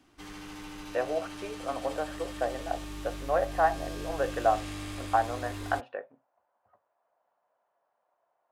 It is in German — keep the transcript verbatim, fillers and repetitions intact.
Wer hochzieht und runterschluckt, verhindert, dass neue Keime in die Umwelt gelangen und andere Menschen anstecken.